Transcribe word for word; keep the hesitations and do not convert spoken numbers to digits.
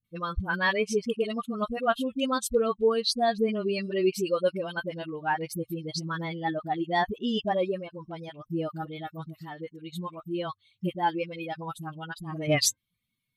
de Manzanares, y es que queremos conocer las últimas propuestas de Noviembre Visigodo que van a tener lugar este fin de semana en la localidad, y para ello me acompaña Rocío Cabrera, concejal de Turismo. Rocío, ¿qué tal? Bienvenida, ¿cómo estás? Buenas tardes.